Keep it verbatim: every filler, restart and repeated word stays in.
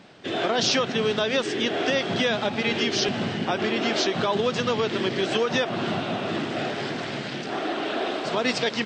Расчетливый навес и Текке, опередивший, опередивший Колодина в этом эпизоде. Смотрите, каким